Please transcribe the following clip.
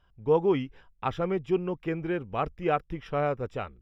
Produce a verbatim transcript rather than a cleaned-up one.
গগৈ আসামের জন্য কেন্দ্রের বাড়তি আর্থিক সহায়তা চান।